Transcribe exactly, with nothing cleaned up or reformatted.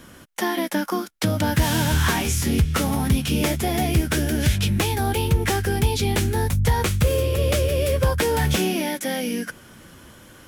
垂れた言葉が排水溝に消えてゆく。君の輪郭にじむたび僕は消えてゆく。